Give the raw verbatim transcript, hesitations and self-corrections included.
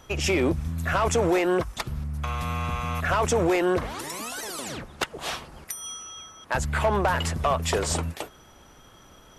teach you how to win, how to win as combat archers.